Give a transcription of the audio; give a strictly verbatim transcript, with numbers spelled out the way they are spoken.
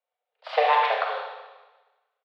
Theatrical.